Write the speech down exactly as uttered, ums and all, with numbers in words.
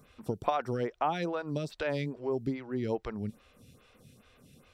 for Padre Island. Mustang will be reopened when